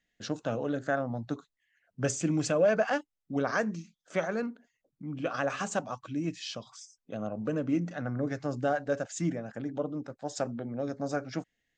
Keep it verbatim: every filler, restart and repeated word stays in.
شفت هقول لك فعلا منطقي. بس المساواة بقى والعدل فعلا على حسب عقلية الشخص. يعني ربنا بيدي، انا من وجهة نظر ده ده تفسيري، انا خليك برضو انت تفسر من وجهة نظرك نشوف